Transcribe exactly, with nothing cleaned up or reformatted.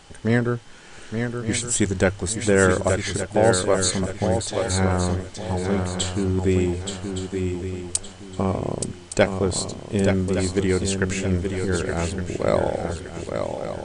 Commander, Commander, you should see the deck list there. You should also at some point have a link to the to the uh, deck list in the video description here as well.